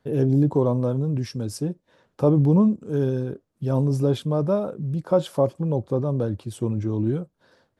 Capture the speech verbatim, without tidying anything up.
evlilik oranlarının düşmesi. Tabii bunun e, yalnızlaşmada birkaç farklı noktadan belki sonucu oluyor.